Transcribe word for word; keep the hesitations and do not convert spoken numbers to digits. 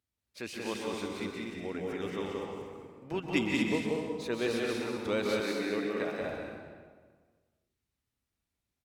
Se si fossero sentiti i timori filosofici, buddismo, se avessero voluto essere minoritari.